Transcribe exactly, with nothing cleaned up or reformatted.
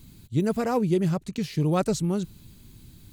یہِ نفر آو ییٚمہِ ہفتہٕ کس شروعاتس منٛز۔